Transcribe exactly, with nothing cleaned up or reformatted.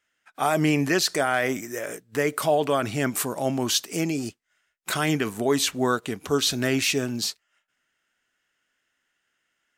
I mean, this guy, they called on him for almost any kind of voice work, impersonations.